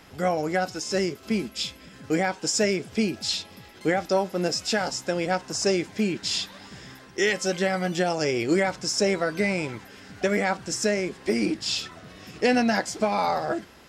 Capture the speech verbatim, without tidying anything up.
Go, we have to save Peach. We have to save Peach. We have to open this chest, and we have to save Peach. It's a jam and jelly. We have to save our game. Then we have to save Peach. In the next part.